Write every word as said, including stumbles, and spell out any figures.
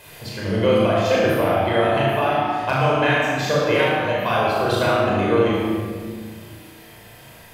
The streamer goes by Sugarfi here on HenFi. I'm Noah Madsen. Shortly after HenFi was first founded in the early